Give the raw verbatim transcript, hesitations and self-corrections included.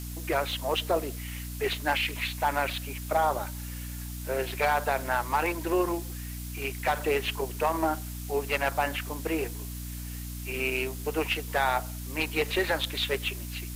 smo ostali bez naših stanarskih prava. Zgrada na Marindvoru i katedrskog doma ovdje na Banjskom brijegu. I budući da mi djecezanski svećenici